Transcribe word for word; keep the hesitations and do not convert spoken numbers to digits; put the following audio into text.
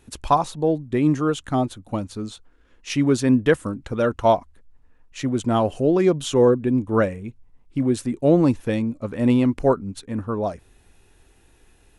its possible dangerous consequences, she was indifferent to their talk. She was now wholly absorbed in Gray. He was the only thing of any importance in her life.